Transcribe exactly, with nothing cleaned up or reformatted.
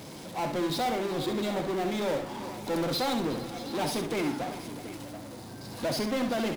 a pensar, sí veníamos con un amigo conversando, la setenta. La setenta les